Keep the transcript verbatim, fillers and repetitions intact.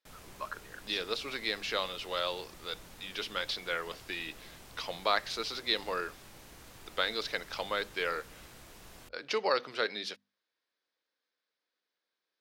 Buccaneers. Yeah, this was a game, Sean, as well, that you just mentioned there with the comebacks. This is a game where the Bengals kind of come out there. Uh, Joe Burrow comes out and he's a